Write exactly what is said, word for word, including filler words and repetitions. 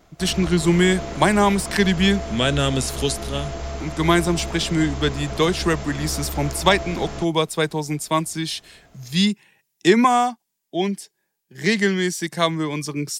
Dich ein Resümee. Mein Name ist Credibil. Mein Name ist Frustra. Und gemeinsam sprechen wir über die Deutschrap-Releases vom zweiten Oktober zweitausendzwanzig. Wie immer und regelmäßig haben wir unseren